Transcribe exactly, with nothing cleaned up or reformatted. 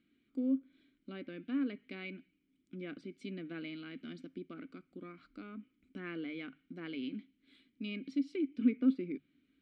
laitoin päällekkäin ja sitten sinne väliin laitoin sitä piparkakkurahkaa päälle ja väliin. Niin siis siitä tuli tosi hyvä.